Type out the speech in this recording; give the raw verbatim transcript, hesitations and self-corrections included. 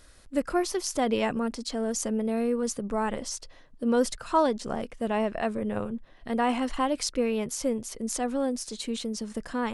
The course of study at Monticello Seminary was the broadest, the most college-like that I have ever known, and I have had experience since in several institutions of the kind.